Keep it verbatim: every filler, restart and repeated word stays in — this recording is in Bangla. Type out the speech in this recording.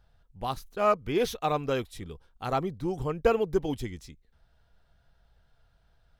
বাসটা বেশ আরামদায়ক ছিল আর আমি দু ঘন্টার মধ্যে পৌঁছে গেছি।